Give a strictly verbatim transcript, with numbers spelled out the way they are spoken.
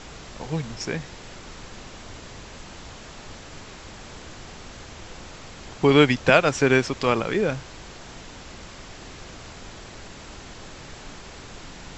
Uy, no sé. Puedo evitar hacer eso toda la vida.